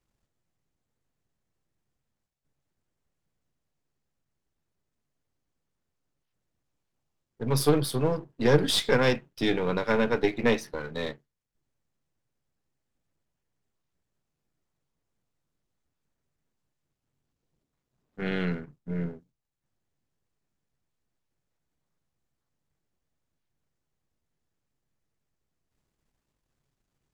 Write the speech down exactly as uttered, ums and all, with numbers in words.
でもそれもその、やるしかないっていうのがなかなかできないですからね。うん、うん。